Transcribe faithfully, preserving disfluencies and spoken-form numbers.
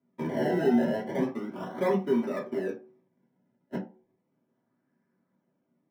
All in all, something, something's up here.